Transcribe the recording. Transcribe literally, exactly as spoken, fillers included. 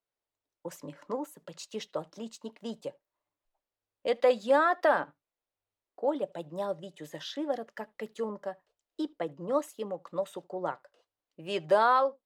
Усмехнулся почти что отличник Витя. «Это я-то!» Коля поднял Витю за шиворот, как котенка, и поднес ему к носу кулак. «Видал?